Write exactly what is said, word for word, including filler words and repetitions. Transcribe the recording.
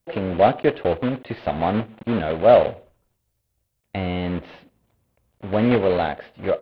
talking like you're talking to someone you know well. And when you're relaxed, you're